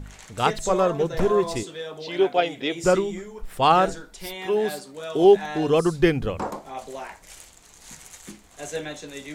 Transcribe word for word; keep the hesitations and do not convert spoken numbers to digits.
গাছপালার মধ্যে রয়েছে চিরপাইন দেবদারু, ফার, স্প্রুস, ওক ও রডোডেনড্রন।